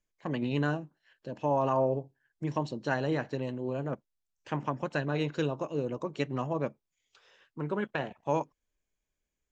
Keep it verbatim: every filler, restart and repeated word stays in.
ทำอย่างนี้นะแต่พอเรามีความสนใจและอยากจะเรียนรู้แล้วแบบทำความเข้าใจมากยิ่งขึ้นเราก็เออเราก็เก็ตเนาะว่าแบบมันก็ไม่แปลกเพราะ